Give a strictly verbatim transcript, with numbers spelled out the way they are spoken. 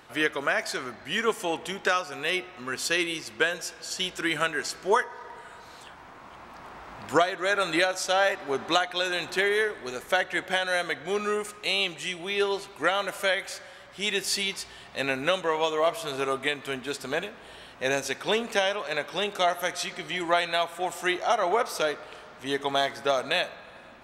Vehicle Max of a beautiful two thousand eight Mercedes-Benz C three hundred Sport. Bright red on the outside with black leather interior with a factory panoramic moonroof, A M G wheels, ground effects, heated seats, and a number of other options that I'll get into in just a minute. It has a clean title and a clean Carfax you can view right now for free at our website, vehicle max dot net.